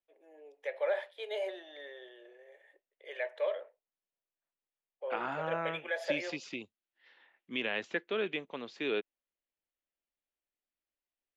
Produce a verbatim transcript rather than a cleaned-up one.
¿Te acuerdas quién es el, el actor? ¿O en qué otra Ah, película ha sí, salido? sí, sí. Mira, este actor es bien conocido.